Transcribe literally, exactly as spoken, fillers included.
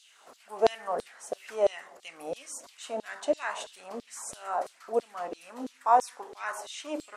guvernul să fie demis și în același timp să urmărim pas cu pas și